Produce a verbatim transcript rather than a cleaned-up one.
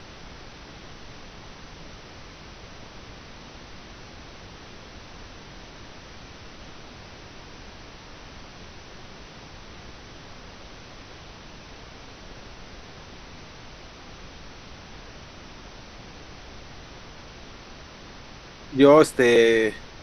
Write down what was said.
Yo, este,